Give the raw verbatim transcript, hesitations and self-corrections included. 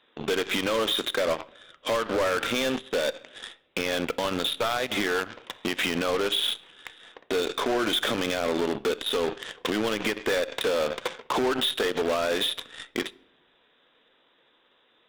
But if you notice, it's got a hardwired handset, and on the side here, if you notice, the cord is coming out a little bit, so we want to get that uh, cord stabilized. It's